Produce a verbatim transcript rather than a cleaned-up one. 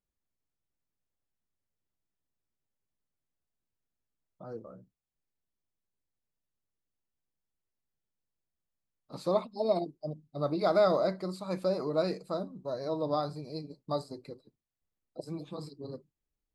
ايوه ايوه. الصراحة انا انا أنا بيجي عليا اوقات كده صاحي فايق ورايق فاهم بقى، يلا بقى عايزين ايه نتمزج كده، عايزين نتمزج بجد.